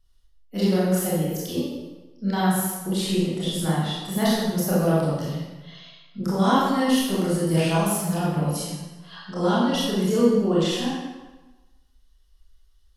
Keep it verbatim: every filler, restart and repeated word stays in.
Ребенок советский. Нас учили, ты же знаешь. Ты знаешь, как мы с тобой работали? Главное, чтобы задержался на работе. Главное, чтобы сделал больше,